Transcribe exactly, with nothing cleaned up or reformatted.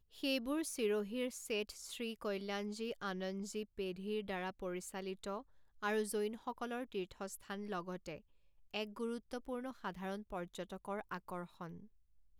সেইবোৰ ছিৰোহিৰ শেঠ শ্ৰী কল্যাণজী আনন্দজী পেধীৰ দ্বাৰা পৰিচালিত আৰু জৈনসকলৰ তীৰ্থস্থান লগতে এক গুৰুত্বপূৰ্ণ সাধাৰণ পৰ্যটকৰ আকৰ্ষণ।